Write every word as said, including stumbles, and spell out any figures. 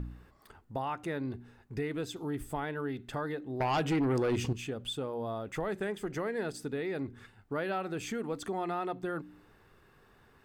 Bakken Davis Refinery Target Lodging relationship. So, uh, Troy, thanks for joining us today. And right out of the chute, what's going on up there?